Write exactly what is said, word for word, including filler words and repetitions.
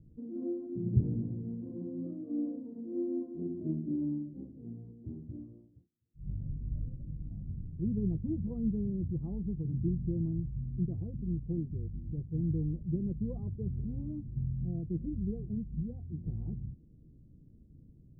Liebe Naturfreunde zu Hause vor den Bildschirmen, in der heutigen Folge der Sendung Der Natur auf der Spur äh, befinden wir uns hier in Prag